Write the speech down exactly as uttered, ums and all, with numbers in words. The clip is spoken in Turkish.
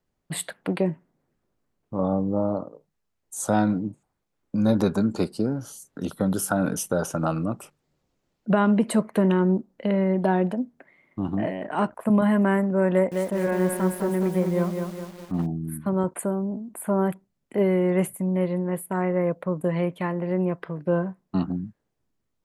Konuştuk bugün. Valla sen ne dedin peki? İlk önce sen istersen anlat. Ben birçok dönem e, derdim. Hı hı. E, aklıma hemen böyle işte Rönesans dönemi geliyor. Hmm. Sanatın, sanat e, resimlerin vesaire yapıldığı, heykellerin yapıldığı Hı hı.